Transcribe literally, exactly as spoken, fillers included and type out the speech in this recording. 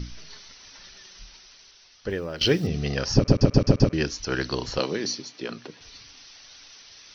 В приложении меня соответствовали голосовые ассистенты.